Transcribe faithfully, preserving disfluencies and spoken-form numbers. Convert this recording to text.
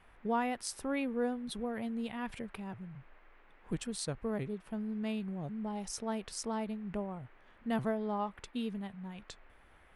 Wyatt's three rooms were in the after cabin, which was separated from the main one by a slight sliding door, never locked even at night.